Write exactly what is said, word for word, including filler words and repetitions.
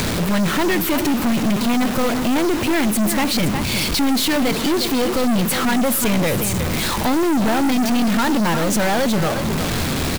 one hundred fifty point mechanical and appearance inspection to ensure that each vehicle meets Honda standards. Only well-maintained Honda models are eligible.